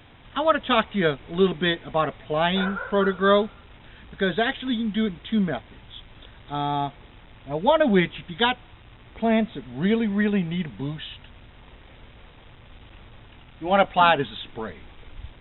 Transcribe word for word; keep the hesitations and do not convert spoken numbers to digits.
I want to talk to you a little bit about applying ProtoGrow, because actually you can do it in two methods. Uh, now one of which, if you got plants that really, really need a boost, you want to apply it as a spray.